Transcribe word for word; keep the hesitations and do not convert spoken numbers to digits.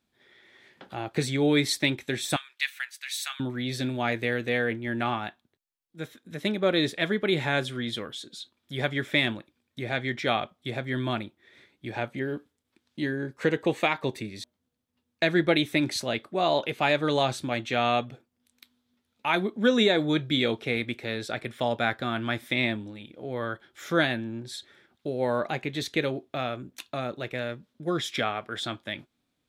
Because uh, you always think there's some difference, there's some reason why they're there and you're not. The th- the thing about it is everybody has resources. You have your family, you have your job, you have your money, you have your your critical faculties. Everybody thinks like, well, if I ever lost my job, I w- really I would be okay because I could fall back on my family or friends, or I could just get a um, uh, like a worse job or something.